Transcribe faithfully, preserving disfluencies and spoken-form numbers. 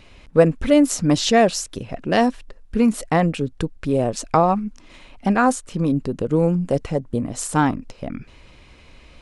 When Prince Meshchersky had left, Prince Andrew took Pierre's arm and asked him into the room that had been assigned him.